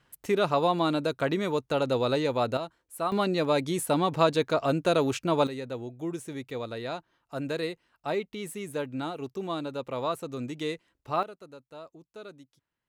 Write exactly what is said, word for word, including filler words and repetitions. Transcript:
ಸ್ಥಿರ ಹವಾಮಾನದ ಕಡಿಮೆ ಒತ್ತಡದ ವಲಯವಾದ ಸಾಮಾನ್ಯವಾಗಿ ಸಮಭಾಜಕ ಅಂತರ ಉಷ್ಣವಲಯದ ಒಗ್ಗೂಡಿಸುವಿಕೆ ವಲಯ ಅಂದರೆ ಐಟಿಸಿಝಡ್ ನ ಋತುಮಾನದ ಪ್ರವಾಸದೊಂದಿಗೆ ಭಾರತದತ್ತ ಉತ್ತರ ದಿಕ್ಕಿಗೆ